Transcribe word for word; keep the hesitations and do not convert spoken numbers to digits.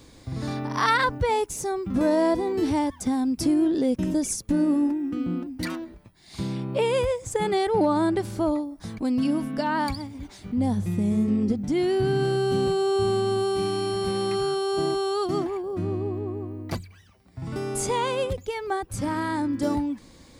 I baked some bread and had time to lick the spoon. Isn't it wonderful when you've got nothing to do? Taking my time, don't